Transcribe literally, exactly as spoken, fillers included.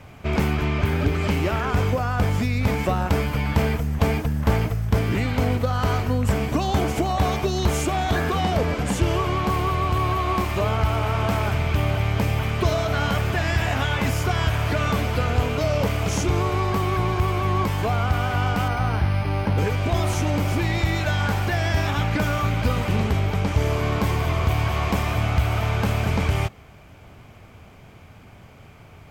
Porque água viva inunda-nos com fogo santo. Chuva, toda a terra está cantando. Chuva, eu posso ouvir a terra cantando.